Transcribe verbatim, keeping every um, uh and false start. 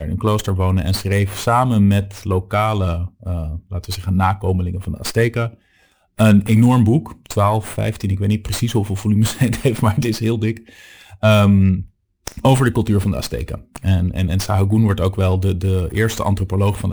in een klooster wonen en schreef samen met lokale, uh, laten we zeggen, nakomelingen van de Azteken een enorm boek, twaalf, vijftien, ik weet niet precies hoeveel volumes het heeft, maar het is heel dik, um, over de cultuur van de Azteken. En, en, en Sahagún wordt ook wel de, de eerste antropoloog van